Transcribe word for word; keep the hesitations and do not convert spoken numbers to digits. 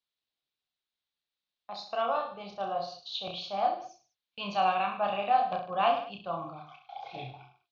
Es troba des de les Seychelles fins a la Gran Barrera de Corall i Tonga.